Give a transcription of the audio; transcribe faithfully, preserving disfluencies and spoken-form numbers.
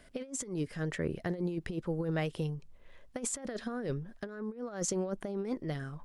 It is a new country and a new people we're making. They said at home, and I'm realizing what they meant now.